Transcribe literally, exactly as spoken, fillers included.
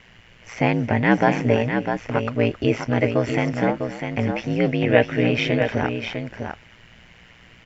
San Barnabas Lane, Parkway East Medical Center, and P U B Recreation Club.